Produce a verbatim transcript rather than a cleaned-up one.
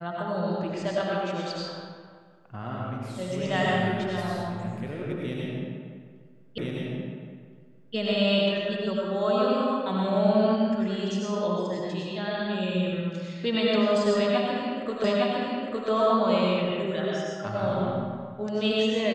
va como pizza caprichosa. Ah, No sé si la has Mitsubishi. escuchado. ¿Qué es lo que tiene? Tiene. Tiene trocito pollo, jamón, chorizo o salchicha, em, pimentón cebolla, con todo como de verduras, como un mix de